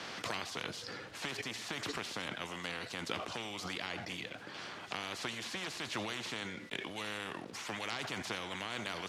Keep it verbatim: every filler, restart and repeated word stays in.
process. fifty-six percent of Americans oppose the idea. Uh, so you see a situation where, from what I can tell in my analysis,